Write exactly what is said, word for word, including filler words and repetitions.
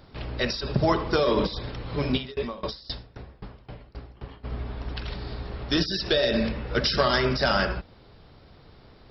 and support those who need it most. This has been a trying time.